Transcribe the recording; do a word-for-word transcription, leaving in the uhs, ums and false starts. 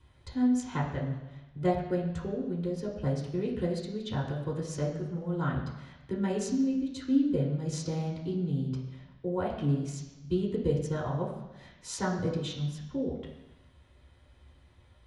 Turns happen that when tall windows are placed very close to each other for the sake of more light, the masonry between them may stand in need, or at least be the better of, some additional support.